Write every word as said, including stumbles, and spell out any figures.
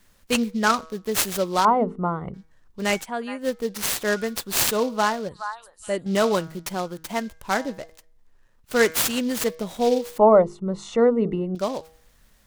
Think not that this is a lie of mine, when I tell you that the disturbance was so violent that no one could tell the tenth part of it, for it seemed as if the whole forest must surely be engulfed.